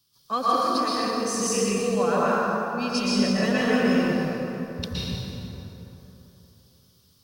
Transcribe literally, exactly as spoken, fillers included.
Also protecting the city for regions that benefit